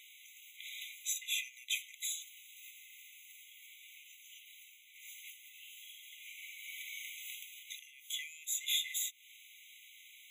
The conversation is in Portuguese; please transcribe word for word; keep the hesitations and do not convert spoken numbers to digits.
assistir esse